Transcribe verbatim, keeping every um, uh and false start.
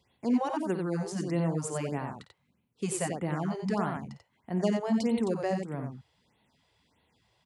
In one of the rooms the dinner was laid out. He sat down and dined, and then went into a bedroom.